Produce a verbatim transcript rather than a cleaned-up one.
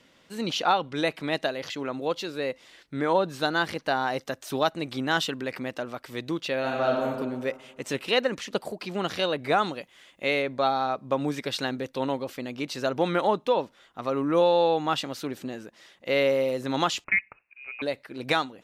זה נשאר בלק מטל איכשהו, למרות שזה מאוד זנח את, ה, את הצורת נגינה של בלק מטל והכבדות שהיה באלבומים קודמים, ואצל קרדל הם פשוט לקחו כיוון אחר לגמרי אה, במוזיקה שלהם בטורנוגרפי נגיד, שזה אלבום מאוד טוב, אבל הוא לא מה שהם עשו לפני זה. אה, זה ממש בלק לגמרי.